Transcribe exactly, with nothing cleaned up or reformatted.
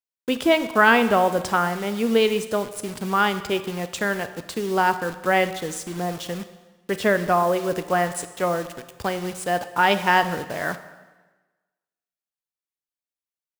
We can't grind all the time, and you ladies don't seem to mind taking a turn at the two latter branches you mentioned, returned Dolly, with a glance at George, which plainly said, I had her there.